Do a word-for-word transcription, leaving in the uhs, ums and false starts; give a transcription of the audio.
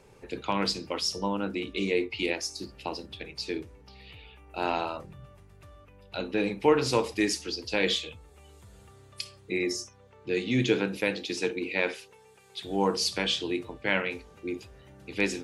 at the Congress in Barcelona, the A I P S two thousand twenty-two. Um, and the importance of this presentation is the huge advantages that we have towards, especially comparing with invasive